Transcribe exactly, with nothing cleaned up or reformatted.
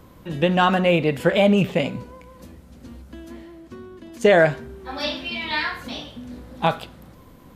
has been nominated for anything. Sarah. I'm waiting for you to announce me. Okay.